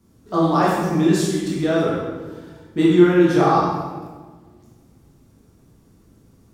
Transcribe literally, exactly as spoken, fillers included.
a life of ministry together. Maybe you're in a job